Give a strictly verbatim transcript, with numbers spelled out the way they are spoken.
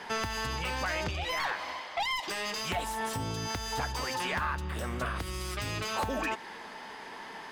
niech поймия, есть такой диагноз. Хули.